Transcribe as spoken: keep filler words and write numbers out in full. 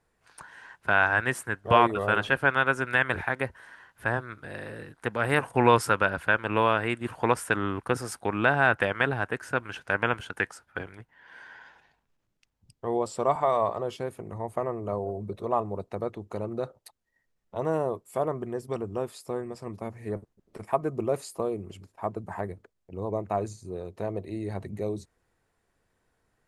فهنسند بعض. ايوه فانا ايوه. شايف ان انا لازم نعمل حاجة، فاهم؟ آه، تبقى هي الخلاصة بقى، فاهم؟ اللي هو هي دي خلاصة القصص كلها، هتعملها هتكسب، مش هتعملها مش هتكسب، فاهمني؟ هو الصراحة أنا شايف إن هو فعلا لو بتقول على المرتبات والكلام ده، أنا فعلا بالنسبة لللايف ستايل مثلا بتاعتي، هي بتتحدد باللايف ستايل مش بتتحدد بحاجة. اللي هو بقى أنت عايز تعمل إيه، هتتجوز